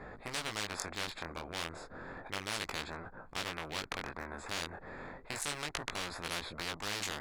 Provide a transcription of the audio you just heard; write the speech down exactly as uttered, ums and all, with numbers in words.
He never made a suggestion but once, and on that occasion, I don't know what put it in his head, he suddenly proposed that I should be a brazier.